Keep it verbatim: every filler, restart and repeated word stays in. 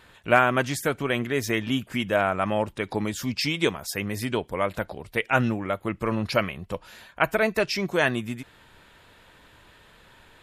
La magistratura inglese liquida la morte come suicidio, ma sei mesi dopo l'Alta Corte annulla quel pronunciamento. A trentacinque anni di